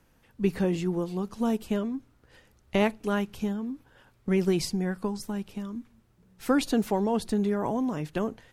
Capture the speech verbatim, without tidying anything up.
because you will look like him, act like him, release miracles like him. First and foremost into your own life. Don't